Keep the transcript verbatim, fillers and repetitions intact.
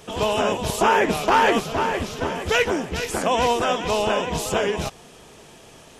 Sai, sai, sai, sai, sai, sai, sai, sai,